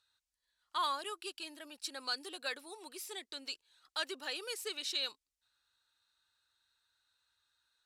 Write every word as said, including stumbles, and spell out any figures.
ఆ ఆరోగ్య కేంద్రం ఇచ్చిన మందుల గడువు ముగిసినట్టుంది. అది భయమేసే విషయం.